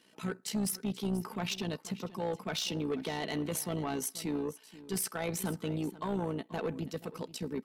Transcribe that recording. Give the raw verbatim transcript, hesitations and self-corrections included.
part two speaking question, a typical question you would get, and this one was to describe something you own that would be difficult to replace.